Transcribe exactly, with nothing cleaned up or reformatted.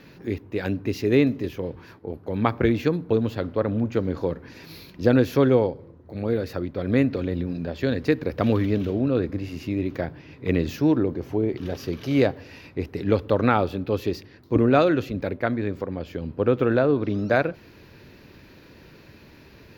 este, antecedentes o, o con más previsión, podemos actuar mucho mejor. Ya no es solo como es habitualmente, la inundación, etcétera. Estamos viviendo uno de crisis hídrica en el sur, lo que fue la sequía, este, los tornados. Entonces, por un lado, los intercambios de información. Por otro lado, brindar